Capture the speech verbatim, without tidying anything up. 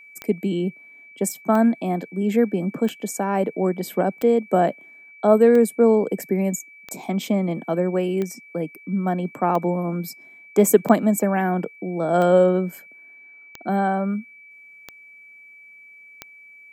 could be just fun and leisure being pushed aside or disrupted, but others will experience tension in other ways, like money problems, disappointments around love. Um,